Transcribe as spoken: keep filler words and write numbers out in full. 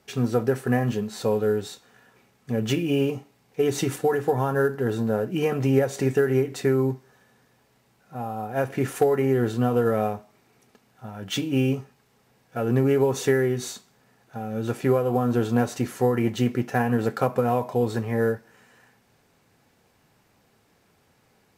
of different engines. So there's, you know, G E A C forty-four hundred, there's an E M D S T thirty-eight two, uh, F P forty, there's another uh, uh, G E, uh, the new Evo series, uh, there's a few other ones, there's an S T forty, a G P ten, there's a couple of Alcols in here.